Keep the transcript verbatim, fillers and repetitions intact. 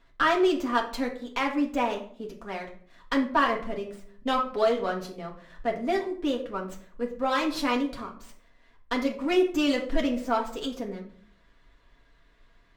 I mean to have turkey every day, he declared, and batter puddings, not boiled ones, you know, but little baked ones with brown shiny tops, and a great deal of pudding sauce to eat on them.